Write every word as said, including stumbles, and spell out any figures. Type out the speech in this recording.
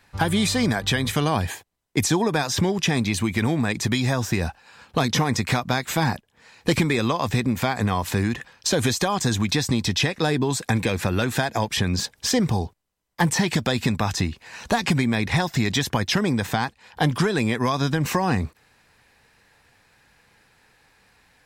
Have you seen that Change for Life? It's all about small changes we can all make to be healthier, like trying to cut back fat. There can be a lot of hidden fat in our food, so for starters we just need to check labels and go for low-fat options. Simple. And take a bacon butty. That can be made healthier just by trimming the fat and grilling it rather than frying.